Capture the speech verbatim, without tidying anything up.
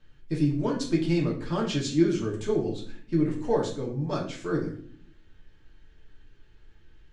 If he once became a conscious user of tools, he would of course go much further.